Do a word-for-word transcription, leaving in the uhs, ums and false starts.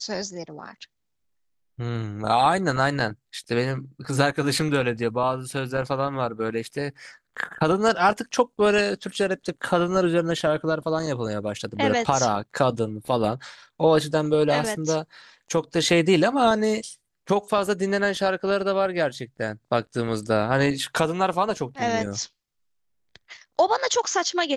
sözleri var. Hmm, aynen aynen. İşte benim kız arkadaşım da öyle diyor. Bazı sözler falan var böyle işte. Kadınlar artık çok böyle Türkçe rapte kadınlar üzerine şarkılar falan yapılmaya başladı. Böyle Evet, para, kadın falan. O açıdan böyle evet. aslında çok da şey değil ama hani çok fazla dinlenen şarkıları da var gerçekten baktığımızda. Hani şu kadınlar falan da çok dinliyor. Evet. O bana çok saçma